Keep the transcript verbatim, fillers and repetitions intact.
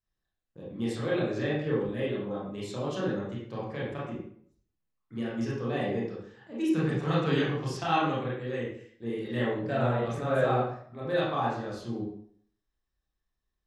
Ehm, mia sorella, ad esempio, lei lavora nei social, è una tiktoker, infatti mi ha avvisato lei, ha detto: "Hai visto che è tornato Jacopo Sauro?" Perché lei lei lei ha un canale Dai, che abbastanza bello. una bella pagina su